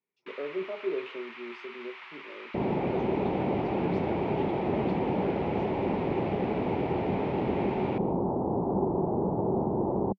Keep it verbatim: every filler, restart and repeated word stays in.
The urban population grew significantly as the Japanese were established in multiple areas.